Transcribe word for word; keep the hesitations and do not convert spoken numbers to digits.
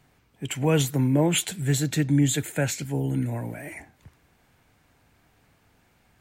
It was the most visited music festival in Norway.